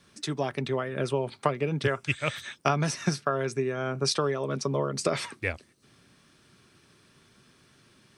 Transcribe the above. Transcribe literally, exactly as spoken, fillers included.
two black and two white, as we'll probably get into, yeah. um, as, as far as the uh, the story elements and lore and stuff. Yeah.